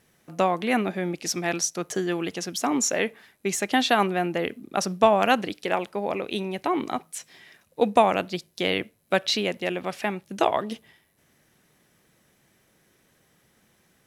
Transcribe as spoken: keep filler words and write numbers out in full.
dagligen och hur mycket som helst och tio olika substanser. Vissa kanske använder, alltså bara dricker alkohol och inget annat. Och bara dricker var tredje eller var femte dag.